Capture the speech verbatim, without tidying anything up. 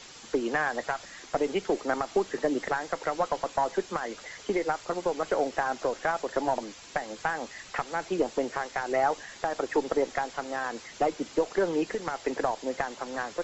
ปีหน้านะครับประเด็นที่ถูกนำมาพูดถึงกันอีกครั้งก็เพราะว่ากกต.ชุดใหม่ที่ได้รับพระบรมราชโองการโปรดเกล้าโปรดกระหม่อมแต่งตั้งทำหน้าที่อย่างเป็นทางการแล้วได้ประชุมเตรียมการทำงานและหยิบยกเรื่องนี้ขึ้นมาเป็นกรอบในการทำงาน